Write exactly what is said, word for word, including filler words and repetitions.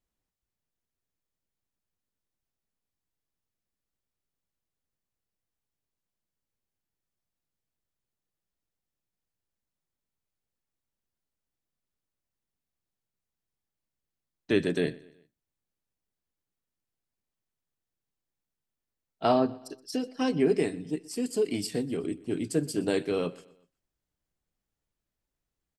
对对对。啊、这这它有一点类，就是说以前有一有一阵子那个